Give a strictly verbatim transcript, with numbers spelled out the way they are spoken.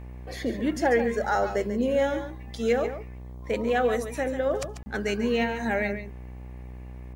Tributaries are the Near Gil, the Near Westerlo, and the Near Haren.